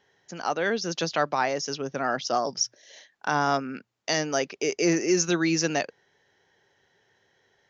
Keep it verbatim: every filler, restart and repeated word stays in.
and others is just our biases within ourselves. Um, and like, it, it is the reason that